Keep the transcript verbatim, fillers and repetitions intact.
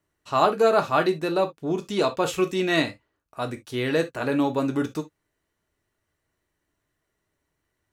ಹಾಡ್ಗಾರ ಹಾಡಿದ್ದೆಲ್ಲ ಪೂರ್ತಿ ಅಪಶ್ರುತಿನೇ, ಅದ್ ಕೇಳೇ ತಲೆನೋವ್ ಬಂದ್ಬಿಡ್ತು.